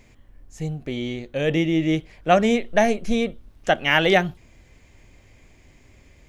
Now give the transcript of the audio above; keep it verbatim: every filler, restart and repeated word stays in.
สิ้นปีเออดีดีดีแล้วนี่ได้ที่จัดงานหรือยัง